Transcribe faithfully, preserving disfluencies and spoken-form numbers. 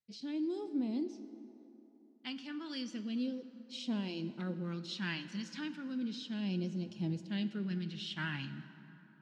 Shine movement. And Kim believes that when you shine, our world shines. And it's time for women to shine, isn't it, Kim? It's time for women to shine.